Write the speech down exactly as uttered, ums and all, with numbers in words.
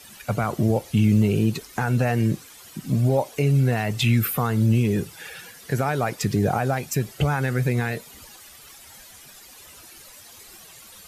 about what you need, and then what in there do you find new? Because I like to do that. I like to plan everything I